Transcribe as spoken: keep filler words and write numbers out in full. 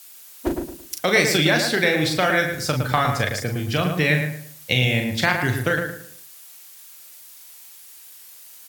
Okay, so yesterday we started some context and we jumped in in chapter thirty.